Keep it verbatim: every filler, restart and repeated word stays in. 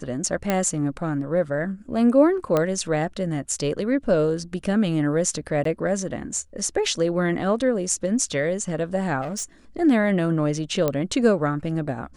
residents are passing upon the river, Llangorren Court is wrapped in that stately repose, becoming an aristocratic residence, especially where an elderly spinster is head of the house and there are no noisy children to go romping about.